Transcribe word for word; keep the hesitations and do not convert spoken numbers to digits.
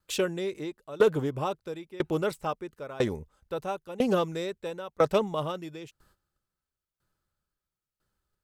નિરીક્ષણને એક અલગ વિભાગ તરીકે પુનર્સ્થાપિત કરાયું તથા કનિંઘહામને તેના પ્રથમ મહાનિદેશક